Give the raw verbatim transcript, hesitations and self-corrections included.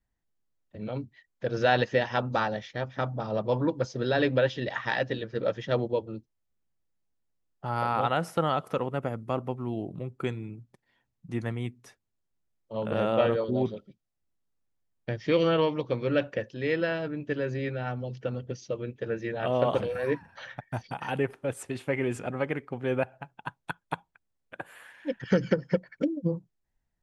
تمام. ترزع لي فيها حبة على شهاب، حبة على بابلو، بس بالله عليك بلاش الإيحاءات اللي بتبقى في شهاب وبابلو. آه تمام. انا اصلا انا اكتر اغنيه بحبها لبابلو ممكن ديناميت. اه آه بحبها جامد على راكور. فكرة. كان في أغنية لبابلو كان بيقول لك كانت ليلة بنت لذينة عملت أنا قصة بنت لذينة، عارف أنت اه الأغنية دي؟ عارف بس مش فاكر اسم، انا فاكر الكوبليه ده.